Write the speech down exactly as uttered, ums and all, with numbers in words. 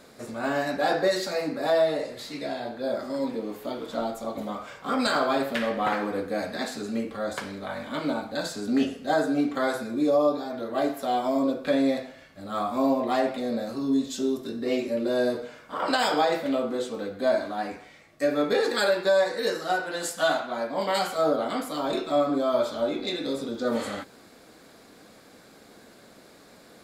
Man, that bitch ain't bad if she got a gut. I don't give a fuck what y'all talking about. I'm not wifing nobody with a gut. That's just me personally. Like, I'm not, that's just me. That's me personally. We all got the right to our own opinion and our own liking and who we choose to date and love. I'm not wifing no bitch with a gut. Like, if a bitch got a gut, it is up and it's stuck. Like, on my soul, like, I'm sorry, you throwing me off, y'all. You need to go to the gym or something.